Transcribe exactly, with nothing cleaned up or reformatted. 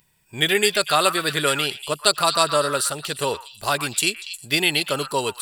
నిర్ణీత కాల వ్యవధిలోని కొత్త ఖాతాదారుల సంఖ్యతో భాగించి దీనిని కనుక్కోవచ్చు.